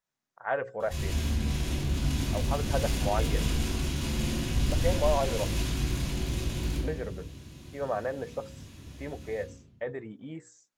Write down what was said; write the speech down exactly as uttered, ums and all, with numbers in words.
عارف هو رايح فين، أو حاطط هدف معين، مكان ما هو عايز يروح measurable، فيما معناه إن الشخص في مقياس قادر يقيس